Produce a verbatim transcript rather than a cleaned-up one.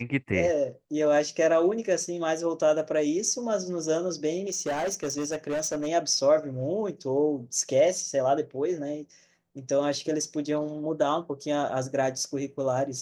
Tem que ter. É, e eu acho que era a única, assim, mais voltada para isso, mas nos anos bem iniciais, que às vezes a criança nem absorve muito, ou esquece, sei lá, depois, né? Então, acho que eles podiam mudar um pouquinho as grades curriculares